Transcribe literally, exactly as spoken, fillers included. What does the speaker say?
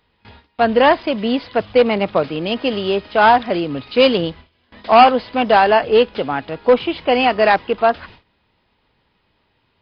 पंद्रह से बीस पत्ते मैंने पुदीने के लिए, चार हरी मिर्चें ली और उसमें डाला एक टमाटर। कोशिश करें अगर आपके पास